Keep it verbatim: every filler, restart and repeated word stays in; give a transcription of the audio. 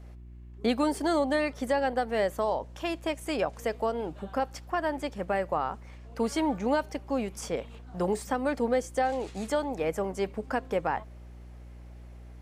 이 군수는 오늘 기자간담회에서 케이티엑스 역세권 복합특화단지 개발과 도심 융합특구 유치, 농수산물 도매시장 이전 예정지 복합개발,